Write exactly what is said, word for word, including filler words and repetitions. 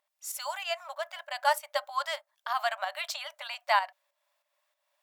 சூரியன் முகத்தில் பிரகாசித்த போது அவர் மகிழ்ச்சியில் திளைத்தார்.